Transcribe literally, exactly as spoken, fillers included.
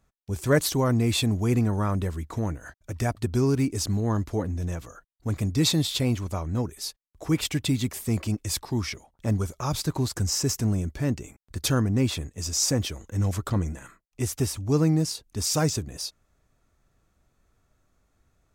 With threats to our nation waiting around every corner, adaptability is more important than ever. When conditions change without notice, quick strategic thinking is crucial. And with obstacles consistently impending, determination is essential in overcoming them. It's this willingness, decisiveness,